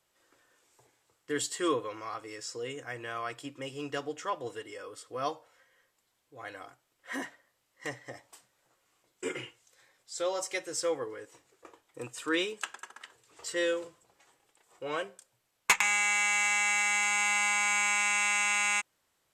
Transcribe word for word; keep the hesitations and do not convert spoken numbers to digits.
There's two of them, obviously. I know I keep making Double Trouble videos. Well, why not? So let's get this over with. In three, two, one...